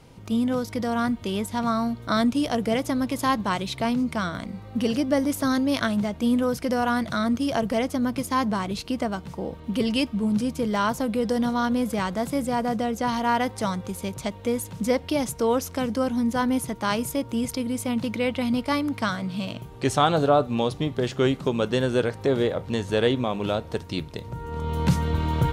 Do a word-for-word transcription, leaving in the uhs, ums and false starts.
तीन रोज के दौरान तेज हवाओं, आंधी और गरज चमक के साथ बारिश का इम्कान। गिलगित बल्तिस्तान में आइंदा तीन रोज के दौरान आंधी और गरज चमक के साथ बारिश की तवक्को। गिलगित, बूंजी, चिल्लास और गिरदोनवा में ज्यादा से ज्यादा दर्जा हरारत चौंतीस से छत्तीस, जबकि अस्तोर्स, करदू और हुंजा में सताईस से तीस डिग्री सेंटीग्रेड रहने का इम्कान है। किसान हजरात मौसमी पेशगोई को मद्देनजर रखते हुए अपने ज़राई मामूलात तरतीब दें।